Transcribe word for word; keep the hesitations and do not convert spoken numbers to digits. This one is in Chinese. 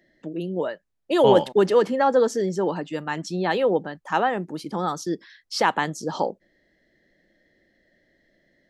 补英文，因为我、哦、我我听到这个事情时我还觉得蛮惊讶，因为我们台湾人补习通常是下班之后，